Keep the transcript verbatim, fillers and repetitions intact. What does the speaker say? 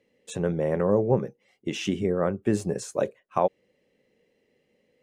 a man or a woman? Is she here on business? Like, how